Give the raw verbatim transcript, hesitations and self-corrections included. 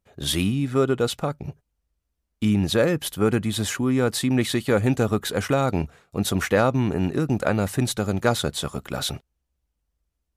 Sie würde das packen. Ihn selbst würde dieses Schuljahr ziemlich sicher hinterrücks erschlagen und zum Sterben in irgendeiner finsteren Gasse zurücklassen.